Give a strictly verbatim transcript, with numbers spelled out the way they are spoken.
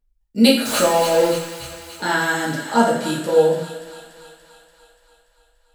Nick Kroll and other people